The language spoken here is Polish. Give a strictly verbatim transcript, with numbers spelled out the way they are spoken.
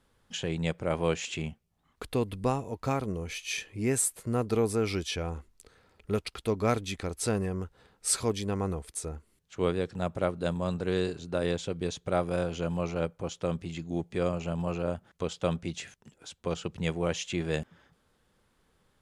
naszej nieprawości. Kto dba o karność, jest na drodze życia, lecz kto gardzi karceniem, schodzi na manowce. Człowiek naprawdę mądry zdaje sobie sprawę, że może postąpić głupio, że może postąpić w sposób niewłaściwy.